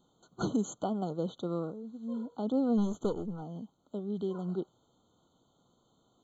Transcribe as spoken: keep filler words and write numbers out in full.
you stun like vegetable I don't even use that in my everyday language